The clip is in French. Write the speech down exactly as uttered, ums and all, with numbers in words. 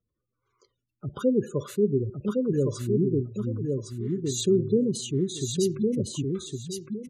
Après le forfait de la après le forfait de la Syrie, ces deux nations se disputent